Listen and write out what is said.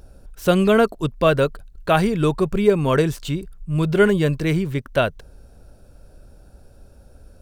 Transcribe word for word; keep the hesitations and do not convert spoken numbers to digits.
संगणक उत्पादक काही लोकप्रिय मॉडेल्सची मुद्रणयंत्रेही विकतात.